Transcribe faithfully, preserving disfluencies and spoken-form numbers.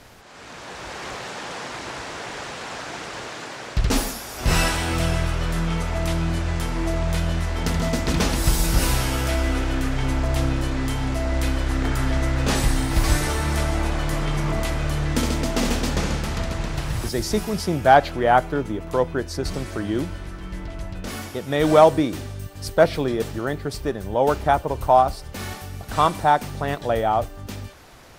Is a sequencing batch reactor the appropriate system for you? It may well be, especially if you're interested in lower capital cost, a compact plant layout,